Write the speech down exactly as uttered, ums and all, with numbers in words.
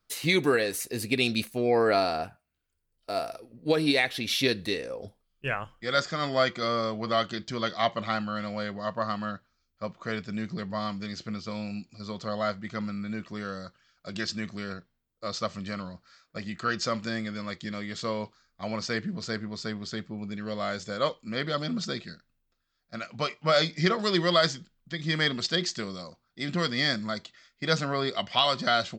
hubris is getting before uh, uh, what he actually should do. Yeah. Yeah, that's kind of like, uh, without getting to like Oppenheimer in a way, where Oppenheimer helped create the nuclear bomb. Then he spent his own his whole entire life becoming the nuclear, uh, against nuclear uh, stuff in general. Like you create something and then like, you know, you're so, I want to save people, save people, save people, save people. Then you realize that, oh, maybe I made a mistake here. And But but he don't really realize, think he made a mistake still though. Even toward the end, like he doesn't really apologize for